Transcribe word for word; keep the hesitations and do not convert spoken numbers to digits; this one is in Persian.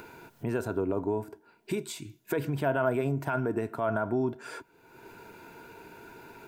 میرزا اسدالله گفت هیچی، فکر میکردم اگه این تن بدهکار نبود